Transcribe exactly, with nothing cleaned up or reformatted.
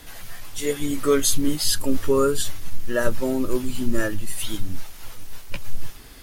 Jerry Goldsmith compose la bande originale du film.